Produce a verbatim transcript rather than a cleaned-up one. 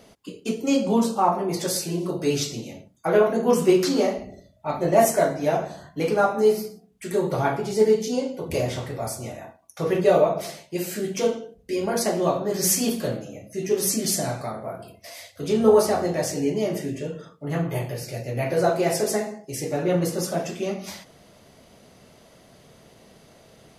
कि इतने गुड्स आपने मिस्टर सलीम को बेच दिए हैं। अगर आपने गुड्स बेची है, आपने लेस कर दिया, लेकिन आपने चूंकि उधार की चीजें बेची है तो कैश आपके पास नहीं आया, तो फिर क्या हुआ, ये फ्यूचर पेमेंट्स है जो आपने रिसीव करनी है, फ्यूचर रिसीट्स है आप कारोबार की। तो जिन लोगों से आपने पैसे लेने हैं फ्यूचर, उन्हें हम डेटर्स कहते हैं। डेटर्स आपके एसेट्स हैं, इससे पहले हम डिस्कस कर चुके हैं।